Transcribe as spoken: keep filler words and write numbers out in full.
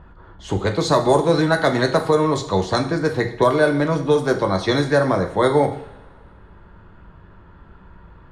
Sujetos a bordo de una camioneta fueron los causantes de efectuarle al menos dos detonaciones de arma de fuego.